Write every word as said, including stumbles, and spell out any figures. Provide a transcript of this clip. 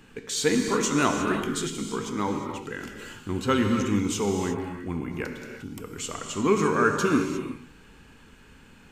Same personnel, very consistent personnel in this band. And we'll tell you who's doing the soloing when we get to the other side. So those are our tunes.